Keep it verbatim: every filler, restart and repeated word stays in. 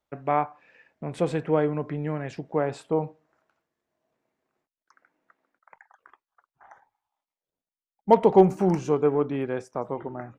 erba. Non so se tu hai un'opinione su questo. Molto confuso, devo dire, è stato com'è.